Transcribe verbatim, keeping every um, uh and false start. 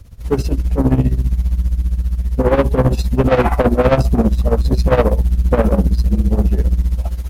Specifically, the authors derive from Erasmus of Cicero, Terence in Murgia.